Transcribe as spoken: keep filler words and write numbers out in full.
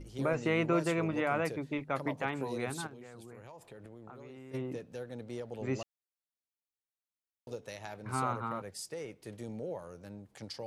here in बस the यही दो U S, जगह we're मुझे याद looking है to क्योंकि come काफी up with टाइम हो गया creative ना गए solutions हुए। for healthcare. Do we really think अभी that they're going to be able to रिस- that they have in the हाँ हाँ Socratic state to do more than control